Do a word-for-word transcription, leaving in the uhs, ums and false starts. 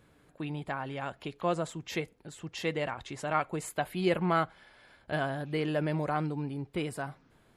Qui in Italia che cosa succe- succederà? Ci sarà questa firma eh, del memorandum d'intesa?